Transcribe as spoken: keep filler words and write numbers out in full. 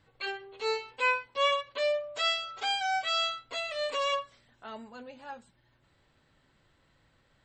Um, when we have